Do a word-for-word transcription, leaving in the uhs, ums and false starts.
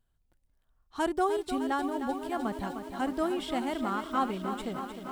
હરદૌઈ જિલ્લાનું મુખ્ય મથક હરદૌઈ શહેરમાં આવેલું છે.